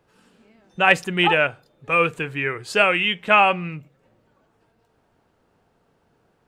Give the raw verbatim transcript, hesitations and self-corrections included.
Nice to meet uh, both of you. So you come